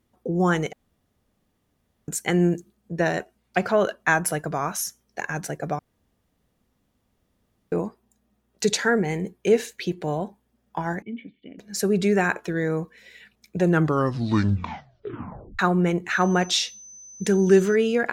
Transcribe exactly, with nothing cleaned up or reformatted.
one. And the, I call it ads like a boss, the ads like a boss. To determine if people are interested. So we do that through the number of links, how many, how much delivery you're